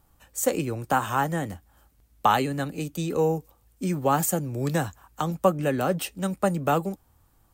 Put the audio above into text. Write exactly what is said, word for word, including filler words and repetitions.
sa iyong tahanan. Payo ng A T O, iwasan muna ang paglalodge ng panibagong